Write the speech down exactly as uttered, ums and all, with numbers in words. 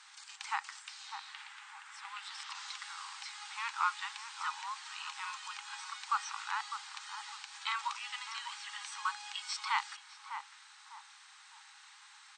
text. So we just need to go to parent object, double three, and we're going to press the plus on that. And what you're going to do is you're going to select each text.